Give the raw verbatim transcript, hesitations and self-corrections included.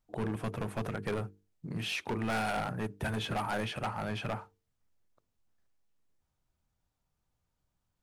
كل فترة وفترة كده، مش كلها نت هنشرح هنشرح هنشرح.